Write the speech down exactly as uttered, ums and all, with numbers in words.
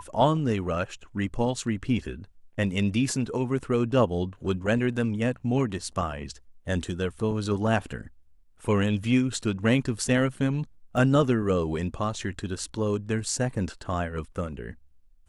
If on they rushed, repulse repeated, an indecent overthrow doubled would render them yet more despised, and to their foes a laughter. For in view stood ranked of seraphim, another row in posture to explode their second tire of thunder.